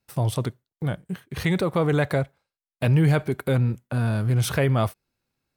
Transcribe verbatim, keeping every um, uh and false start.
van zat ik, nee, ging het ook wel weer lekker. En nu heb ik een, uh, weer een schema